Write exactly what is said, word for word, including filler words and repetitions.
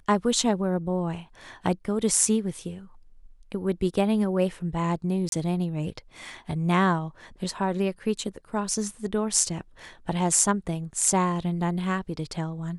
I wish I were a boy. I'd go to sea with you. It would be getting away from bad news at any rate, and now there's hardly a creature that crosses the doorstep but has something sad and unhappy to tell one.